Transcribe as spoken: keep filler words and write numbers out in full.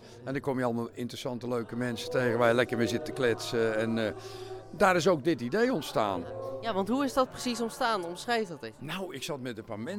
En dan kom je allemaal interessante, leuke mensen tegen waar je lekker mee zit te kletsen. En uh, daar is ook dit idee ontstaan. Ja, want hoe is dat precies ontstaan? Omschrijf dat eens. Nou, ik zat met een paar mensen.